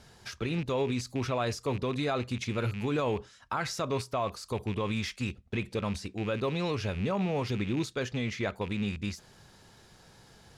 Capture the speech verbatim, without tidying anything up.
Šprintov vyskúšal aj skok do diaľky či vrch guľov, až sa dostal k skoku do výšky, pri ktorom si uvedomil, že v ňom môže byť úspešnejší ako v iných disciplínach.